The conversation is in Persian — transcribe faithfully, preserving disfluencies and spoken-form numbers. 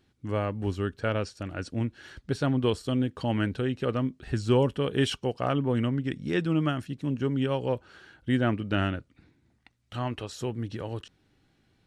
و بزرگتر هستن از اون. مثل همون داستان کامنت هایی که آدم هزار تا عشق و قلب و اینا میگه، یه دونه منفی که اونجا میگه آقا ریدم تو دهنت، تا هم تا صبح میگی آقا